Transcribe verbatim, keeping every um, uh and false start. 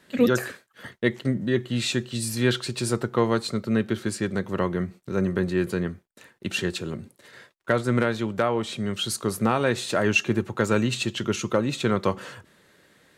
Jak, jak jakiś, jakiś zwierz chcecie zaatakować, no to najpierw jest jednak wrogiem, zanim będzie jedzeniem i przyjacielem. W każdym razie udało się mi wszystko znaleźć, a już kiedy pokazaliście, czego szukaliście, no to